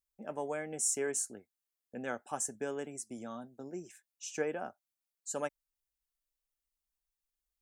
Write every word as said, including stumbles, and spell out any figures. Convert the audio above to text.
of awareness seriously, then there are possibilities beyond belief, straight up. So my